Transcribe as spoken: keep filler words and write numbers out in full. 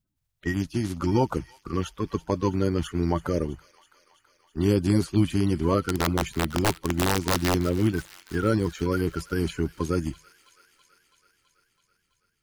Перейти с Глоком на что-то подобное нашему Макарову. Ни один случай, ни два, когда мощный Глок пробивал злодея на вылет и ранил человека, стоящего позади.